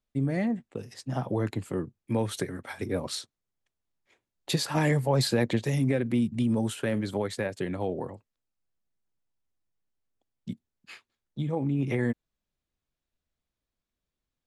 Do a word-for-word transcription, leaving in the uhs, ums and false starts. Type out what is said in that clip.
man, but it's not working for most everybody else. Just hire voice actors. They ain't got to be the most famous voice actor in the whole world. You, you don't need Aaron.